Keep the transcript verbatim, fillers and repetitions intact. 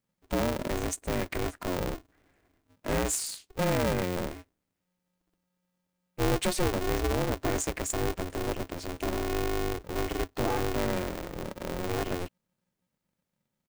No, este, crezco, es eh, mucho simbolismo, me parece que están intentando representar un, un ritual de, de la religión.